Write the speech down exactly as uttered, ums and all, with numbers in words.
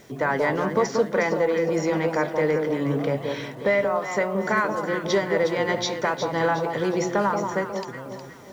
Italia, non posso prendere in visione cartelle cliniche, però se un caso del genere viene citato nella rivista Lancet,